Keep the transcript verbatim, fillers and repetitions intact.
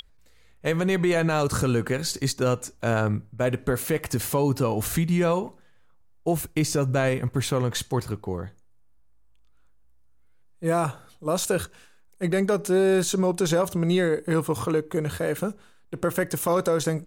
En wanneer ben jij nou het gelukkigst? Is dat um, bij de perfecte foto of video? Of is dat bij een persoonlijk sportrecord? Ja, lastig. Ik denk dat uh, ze me op dezelfde manier heel veel geluk kunnen geven. De perfecte foto is denk